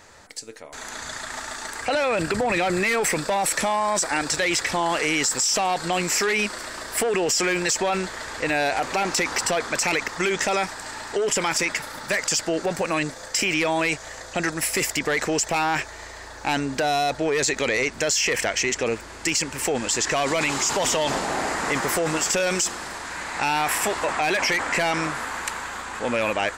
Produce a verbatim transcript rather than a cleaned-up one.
To the car. Hello and good morning, I'm Neil from Bath Cars, and today's car is the Saab nine three, four-door saloon this one, in a Atlantic type metallic blue colour, automatic, Vector Sport one point nine T D I, one hundred fifty brake horsepower, and uh, boy has it got it, it does shift actually, it's got a decent performance, this car, running spot on in performance terms. Uh, full, uh, electric, um, what am I on about?